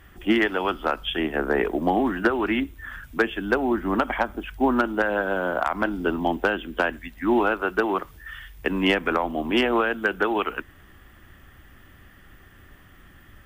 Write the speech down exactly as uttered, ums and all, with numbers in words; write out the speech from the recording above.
هي اللي وزعت الشيء هذا، وماهوش دوري باش نلوج ونبحث شكون اللي عمل المونتاج نتاع الفيديو. هذا دور النيابه العموميه والا دور